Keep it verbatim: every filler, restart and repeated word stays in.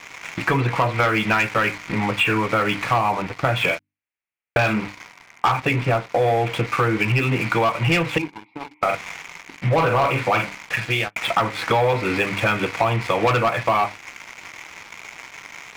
he comes across very nice, very mature, very calm under pressure. Um, I think he has all to prove, and he'll need to go out and he'll think, uh, what about if like Kvyat outscores us in terms of points, or what about if our